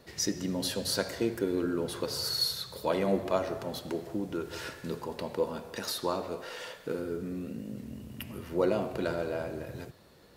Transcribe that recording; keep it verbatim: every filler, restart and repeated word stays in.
Cette dimension sacrée que l'on soit croyant ou pas, je pense beaucoup de nos contemporains perçoivent. Euh, voilà un peu la, la, la